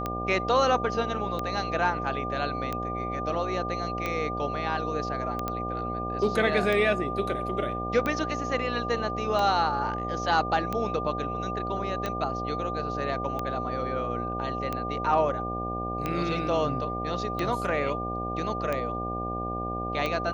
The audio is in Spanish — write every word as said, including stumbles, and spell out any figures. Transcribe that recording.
que todas las personas en el mundo tengan granja, literalmente, que, que todos los días tengan que comer algo de esa granja, literalmente. Eso ¿Tú crees sería... que sería así? ¿Tú crees? ¿Tú crees? Yo pienso que esa sería la alternativa, o sea, para el mundo, para que el mundo entre comillas esté en paz. Yo creo que eso sería como que la mayor alternativa. Ahora, mm. no soy tonto, yo no, soy, yo no creo, yo no creo que haya tan